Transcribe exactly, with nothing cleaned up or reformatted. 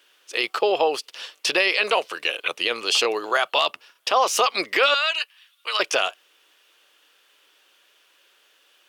a co-host today. And don't forget, at the end of the show, we wrap up. Tell us something good. We like to